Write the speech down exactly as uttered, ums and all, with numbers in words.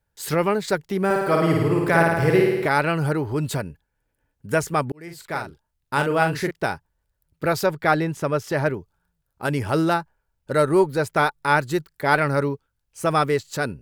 श्रवणशक्तिमा कमी हुनुका धेरै कारणहरू हुन्छन्, जसमा बुढेसकाल, आनुवांशिकता, प्रसवकालीन समस्याहरू अनि हल्ला र रोग जस्ता आर्जित कारणहरू समावेश छन्।